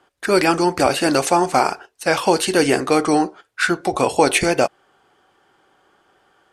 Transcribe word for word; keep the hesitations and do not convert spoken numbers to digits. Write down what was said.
这两种表现的方法在后期的演歌中是不可或缺的。